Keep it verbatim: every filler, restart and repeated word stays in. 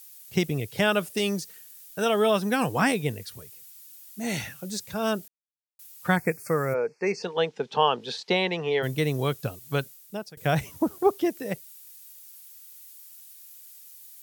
keeping account of things. And then I realized I'm going away again next week. Man, I just can't crack it for a decent length of time, just standing here and getting work done. But that's okay. We'll get there.